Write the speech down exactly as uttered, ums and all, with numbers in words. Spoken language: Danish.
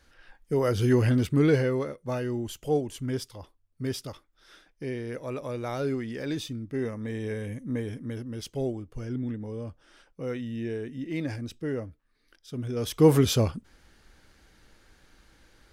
Jo, altså Johannes Møllehave var jo sprogets mestre, mester, øh, og, og legede jo i alle sine bøger med, med, med, med sproget på alle mulige måder. Og i, i en af hans bøger, som hedder Skuffelser,